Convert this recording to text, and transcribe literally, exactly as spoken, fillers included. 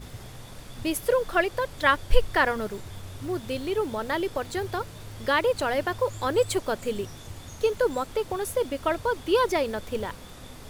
ବିଶୃଙ୍ଖଳିତ ଟ୍ରାଫିକ୍ କାରଣରୁ ମୁଁ ଦିଲ୍ଲୀରୁ ମନାଲି ପର୍ଯ୍ୟନ୍ତ ଗାଡ଼ି ଚଳାଇବାକୁ ଅନିଚ୍ଛୁକ ଥିଲି, କିନ୍ତୁ ମୋତେ କୌଣସି ବିକଳ୍ପ ଦିଆଯାଇନଥିଲା।